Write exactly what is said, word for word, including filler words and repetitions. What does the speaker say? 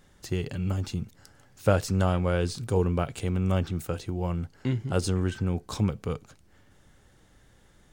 and nineteen thirty-nine, whereas Golden Bat came in nineteen thirty-one mm-hmm. as an original comic book.